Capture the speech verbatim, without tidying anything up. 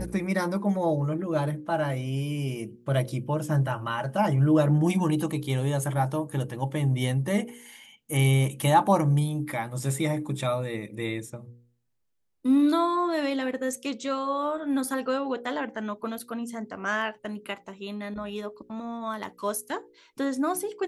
Estoy mirando como unos lugares para ir por aquí por Santa Marta. Hay un lugar muy bonito que quiero ir hace rato, que lo tengo pendiente. Eh, queda por Minca. No sé si has escuchado de, de eso. No, bebé, la verdad es que yo no salgo de Bogotá, la verdad no conozco ni Santa Marta ni Cartagena, no he ido como a la costa. Entonces, no, sí,